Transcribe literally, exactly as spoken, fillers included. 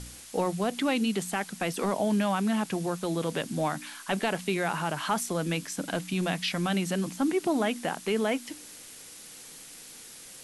Or what do I need to sacrifice? Or, oh no, I'm going to have to work a little bit more. I've got to figure out how to hustle and make some, a few extra monies. And some people like that. They like to